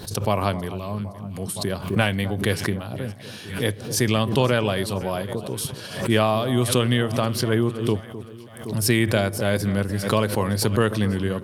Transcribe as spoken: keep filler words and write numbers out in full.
sitä parhaimmillaan on mustia, näin niin kuin keskimäärin. Et sillä on todella iso vaikutus. Ja just oli New York Timesilla juttu siitä, että esimerkiksi Kaliforniassa Berkeleyn yliopistossa